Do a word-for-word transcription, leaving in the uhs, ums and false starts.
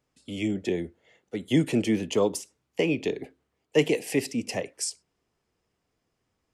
you do, but you can do the jobs they do. They get fifty takes.